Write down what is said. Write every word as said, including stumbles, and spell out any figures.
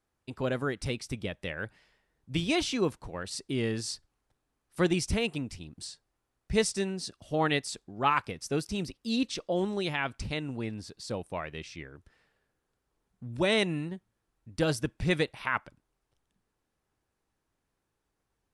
whatever it takes to get there. The issue, of course, is for these tanking teams, Pistons, Hornets, Rockets, those teams each only have ten wins so far this year. When does the pivot happen?